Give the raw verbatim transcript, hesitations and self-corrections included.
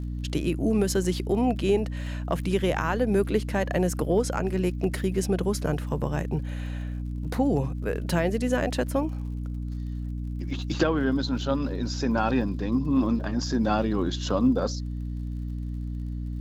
Die E U müsse sich umgehend auf die reale Möglichkeit eines groß angelegten Krieges mit Russland vorbereiten. Puh, teilen Sie diese Einschätzung? Ich, ich glaube, wir müssen schon in Szenarien denken und ein Szenario ist schon, dass